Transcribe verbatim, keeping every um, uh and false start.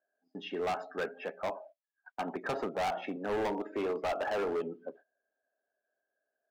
since she last read Chekhov, and because of that she no longer feels like the heroine of